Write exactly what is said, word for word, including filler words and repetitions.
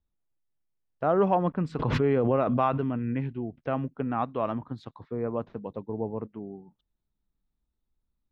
تعال نروح أماكن ثقافية ورق بعد ما نهدوا وبتاع، ممكن نعدوا على أماكن ثقافية بقى، تبقى تجربة برضو.